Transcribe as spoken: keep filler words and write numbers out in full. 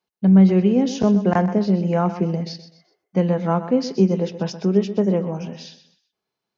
La majoria són plantes heliòfiles de les roques i de les pastures pedregoses.